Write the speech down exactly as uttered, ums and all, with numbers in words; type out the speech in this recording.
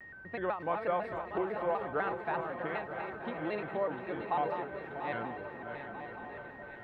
Figure out myself, push throw off the ground as fast as you can. Keep leaning forward, good posture, and